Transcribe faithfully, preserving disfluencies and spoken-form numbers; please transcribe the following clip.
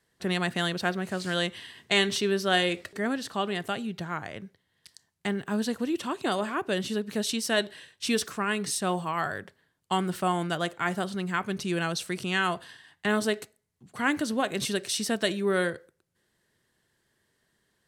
any of my family besides my cousin really. And she was like, Grandma just called me. I thought you died. And I was like, what are you talking about? What happened? She's like, because she said she was crying so hard on the phone that like, I thought something happened to you and I was freaking out. And I was like, crying because what? And she's like, she said that you were